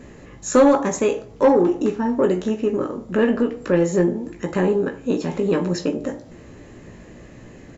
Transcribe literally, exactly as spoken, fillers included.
So I said, oh, if I were to give him a very good present, I tell him my age, I think he almost fainted.